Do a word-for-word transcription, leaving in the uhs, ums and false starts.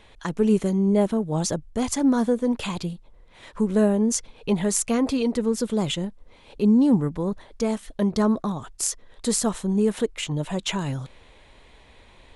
I believe there never was a better mother than Caddy, who learns, in her scanty intervals of leisure, innumerable deaf and dumb arts to soften the affliction of her child.